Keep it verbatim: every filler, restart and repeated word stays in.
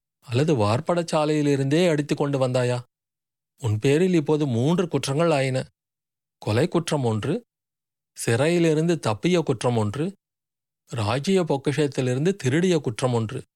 அல்லது வார்ப்படச்சாலையிலிருந்தே அடித்து கொண்டு வந்தாயா? உன் பேரில் இப்போது மூன்று குற்றங்கள் ஆயின. கொலை குற்றம் ஒன்று, சிறையிலிருந்து தப்பிய குற்றம் ஒன்று, ராஜ்ய பொக்கிஷத்திலிருந்து திருடிய குற்றம் ஒன்று.